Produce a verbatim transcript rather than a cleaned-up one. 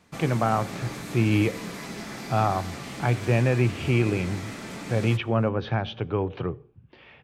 Talking about the um, identity healing that each one of us has to go through.